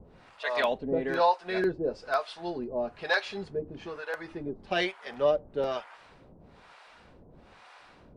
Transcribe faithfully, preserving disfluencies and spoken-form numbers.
Check the alternator. Uh, check the alternators, yeah. Yes, absolutely. Uh, connections, making sure that everything is tight and not uh,